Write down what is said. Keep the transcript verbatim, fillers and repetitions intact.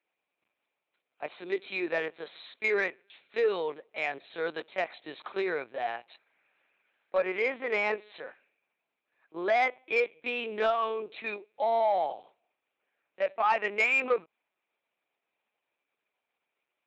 I submit to you that it's a Spirit-filled answer. The text is clear of that. But it is an answer. Let it be known to all that by the name of